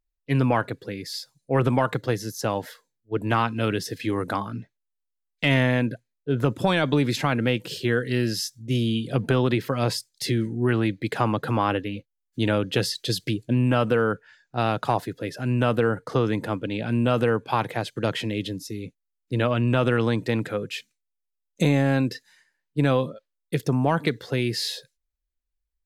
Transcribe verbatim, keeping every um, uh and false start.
in the marketplace or the marketplace itself would not notice if you were gone. And the point I believe he's trying to make here is the ability for us to really become a commodity, you know, just, just be another uh, coffee place, another clothing company, another podcast production agency, you know, another LinkedIn coach. And, you know, if the marketplace